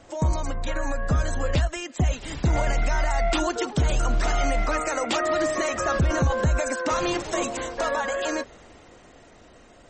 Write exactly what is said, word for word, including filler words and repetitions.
form, I'ma get them regardless, whatever it take. Do what I gotta, I do what you can't. I'm cutting the grass, gotta watch for the snakes. I've been in my bag, I can spot me a fake. Thought about the image.